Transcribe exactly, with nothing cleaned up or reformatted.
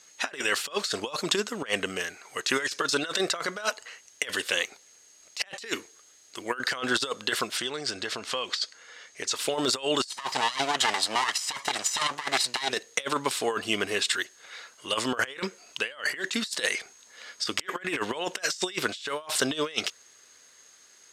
Howdy there, folks, and welcome to The Random Men, where two experts of nothing talk about everything. Tattoo. The word conjures up different feelings in different folks. It's a form as old as spoken language and is more accepted and celebrated today than ever before in human history. Love them or hate them, they are here to stay. So get ready to roll up that sleeve and show off the new ink.